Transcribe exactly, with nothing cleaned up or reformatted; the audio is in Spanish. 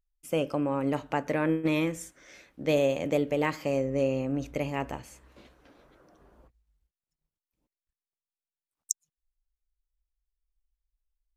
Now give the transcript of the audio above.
sé, como los patrones de, del pelaje de mis tres gatas.